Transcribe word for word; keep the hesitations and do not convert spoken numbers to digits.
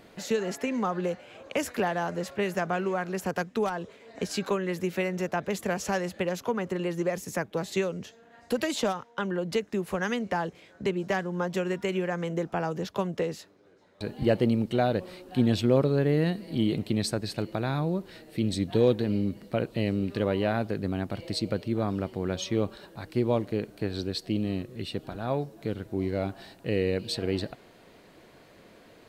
La situació d'este immoble és clara després d'avaluar l'estat actual, així com les diferents etapes traçades per a escometre les diverses actuacions. Tot això amb l'objectiu fonamental d'evitar un major deteriorament del Palau dels Comtes. Ja tenim clar quin és l'ordre i en quin estat està el Palau, fins i tot hem, hem treballat de manera participativa amb la població a què vol que, que es destini aquest Palau, que recull eh, serveis